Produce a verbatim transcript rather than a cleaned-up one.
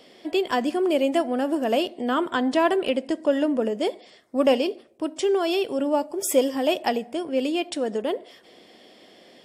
அதிகம் நிறைந்த உணவுகளை நாம் அன்றாடம் எடுத்துக்கொள்ளும் பொழுது உடலில் புற்றுநோயை உருவாக்கும் செல்களை அழித்து வெளியேற்றுவதுடன்